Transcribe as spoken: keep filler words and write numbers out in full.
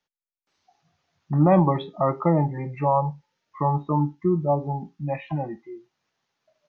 Members are currently drawn from some two dozen nationalities.